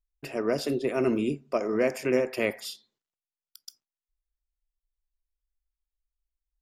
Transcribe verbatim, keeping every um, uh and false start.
harassing the enemy by irregular attacks.